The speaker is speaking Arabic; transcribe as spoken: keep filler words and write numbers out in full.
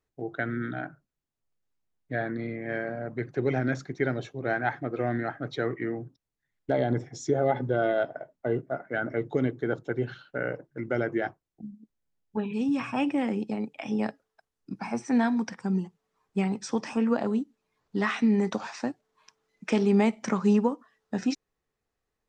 وكان يعني بيكتبوا لها ناس كتيرة مشهورة، يعني أحمد رامي وأحمد شوقي و... لا يعني تحسيها واحدة يعني أيكونيك كده في تاريخ البلد يعني. وهي حاجة يعني هي بحس إنها متكاملة، يعني صوت حلو قوي، لحن تحفة، كلمات رهيبة، مفيش